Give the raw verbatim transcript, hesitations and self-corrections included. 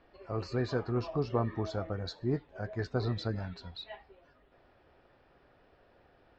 Els reis etruscos van posar per escrit aquestes ensenyances.